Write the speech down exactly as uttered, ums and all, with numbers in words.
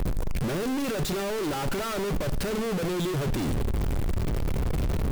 મહેલની રચનાઓ લાકડા અને પથ્થરની બનેલી હતી.